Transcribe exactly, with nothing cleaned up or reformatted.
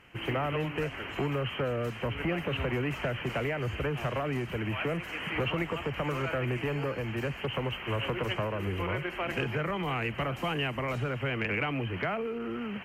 Aproximadamente unos uh, doscientos periodistas italianos, prensa, radio y televisión. Los únicos que estamos retransmitiendo en directo somos nosotros ahora mismo, ¿eh? Desde Roma y para España, para la S R F M, el Gran Musical.